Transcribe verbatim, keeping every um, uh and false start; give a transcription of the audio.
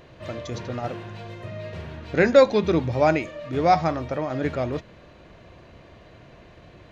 పనిచేస్తున్నారు. రెండో కూతురు భవానీ వివాహానంతరం అమెరికాలో